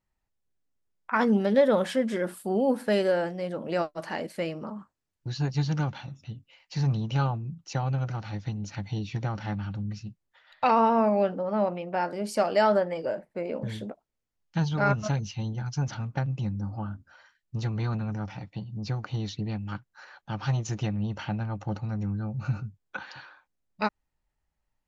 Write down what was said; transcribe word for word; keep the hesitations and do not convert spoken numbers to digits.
啊，你们那种是指服务费的那种料台费吗？不是，就是料台费，就是你一定要交那个料台费，你才可以去料台拿东西。哦，我那我明白了，就小料的那个费用是对，吧？但是如果啊，你像以前一样正常单点的话，你就没有那个料台费，你就可以随便拿，哪怕你只点了一盘那个普通的牛肉。